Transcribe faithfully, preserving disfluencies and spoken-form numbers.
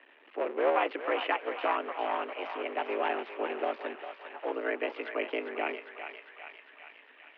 Ford, we always appreciate your time on S E N W A on Sport in Boston. All the very best this weekend and going.